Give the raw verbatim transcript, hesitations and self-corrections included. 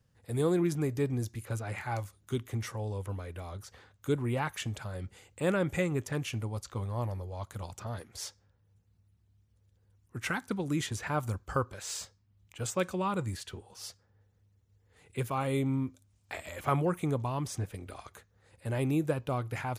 And the only reason they didn't is because I have good control over my dogs, good reaction time, and I'm paying attention to what's going on on the walk at all times. Retractable leashes have their purpose, just like a lot of these tools. If I'm if I'm working a bomb sniffing dog and I need that dog to have